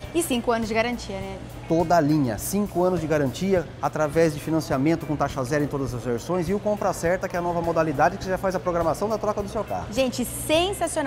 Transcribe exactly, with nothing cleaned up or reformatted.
E cinco anos de garantia, né? Toda a linha, cinco anos de garantia, através de financiamento com taxa zero em todas as versões e o Compra Certa, que é a nova modalidade que já faz a programação da troca do seu carro. Gente, sensacional!